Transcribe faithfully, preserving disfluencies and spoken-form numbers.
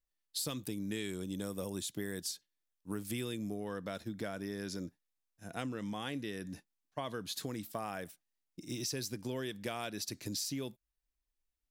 something new, and you know the Holy Spirit's revealing more about who God is. And I'm reminded, Proverbs twenty-five, it says the glory of God is to conceal